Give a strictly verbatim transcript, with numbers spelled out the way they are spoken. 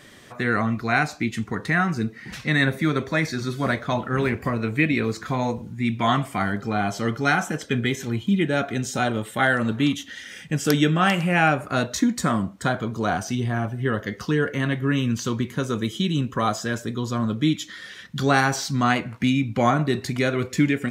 there on Glass Beach in Port Townsend and in a few other places is what I called earlier part of the video is called the bonfire glass, or glass that's been basically heated up inside of a fire on the beach. And so you might have a two-tone type of glass. You have here like a clear and a green. So because of the heating process that goes on on the beach, glass might be bonded together with two different